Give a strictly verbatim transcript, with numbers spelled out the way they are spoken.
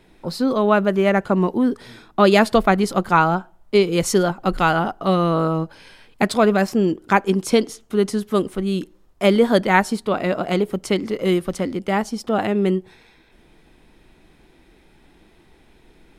og sød over, hvad det er, der kommer ud. Og jeg står faktisk og græder. Øh, jeg sidder og græder, og jeg tror, det var sådan ret intens på det tidspunkt, fordi alle havde deres historie, og alle fortalte, øh, fortalte deres historie, men